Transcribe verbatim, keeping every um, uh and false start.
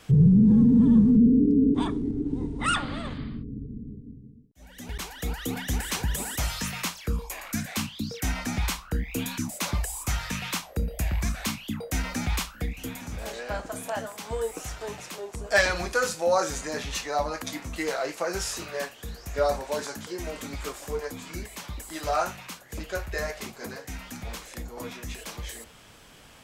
Passaram muitos, muitos, muitos. É, muitas vozes, né? A gente grava aqui, porque aí faz assim, né? Grava a voz aqui, monta o microfone aqui e lá fica a técnica, né? Onde fica a gente.